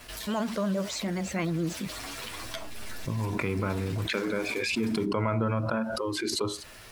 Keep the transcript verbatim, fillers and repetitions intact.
un montón de opciones a inicio. Ok, vale, muchas gracias. Sí, estoy tomando nota de todos estos